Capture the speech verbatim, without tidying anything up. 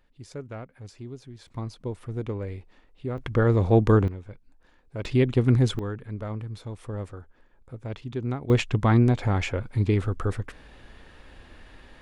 He said that, as he was responsible for the delay, he ought to bear the whole burden of it, that he had given his word and bound himself forever, but that he did not wish to bind Natasha and gave her perfect